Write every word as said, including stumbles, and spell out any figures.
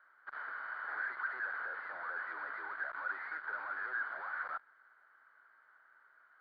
Vous écoutez la station radio météo de la Mauricie, Drummondville, Bois-Franc.